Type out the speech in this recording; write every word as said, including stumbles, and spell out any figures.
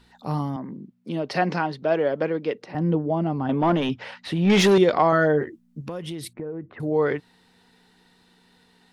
um, you know, ten times better. I better get ten to one on my money. So usually our budgets go toward